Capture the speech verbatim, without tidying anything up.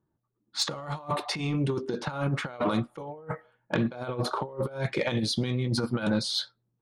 Starhawk teamed with the time-traveling Thor and battled Korvac and his minions of menace.